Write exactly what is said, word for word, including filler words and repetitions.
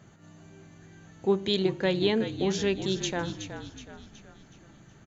купили кайен у жекича